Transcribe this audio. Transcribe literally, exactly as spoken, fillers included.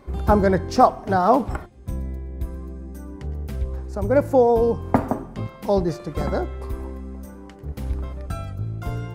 I'm going to chop now. So I'm going to fold all this together.